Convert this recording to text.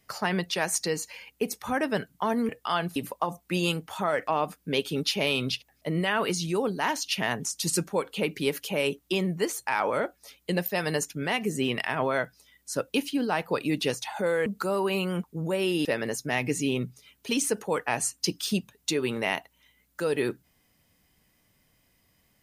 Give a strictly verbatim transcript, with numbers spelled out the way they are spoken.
climate justice, it's part of an on, on of being part of making change. And now is your last chance to support K P F K in this hour, in the Feminist Magazine Hour. So if you like what you just heard, Going Wave Feminist Magazine, please support us to keep doing that. Go to